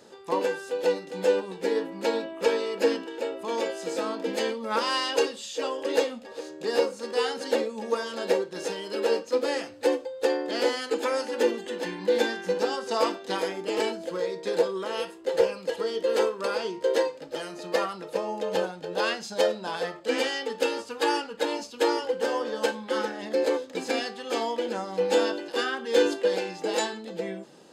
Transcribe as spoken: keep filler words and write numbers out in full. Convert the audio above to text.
Folks didn't move, give me credit. Folks are something new, I will show you. There's a dance to you when I do it, they say that it's a man. And the first I move to two knees and toes up tight, and sway to the left and sway to the right. I dance around the phone and the nights and night. Then you twist around, the twist around with all your mind. You said you're loving on left out this space, then you do.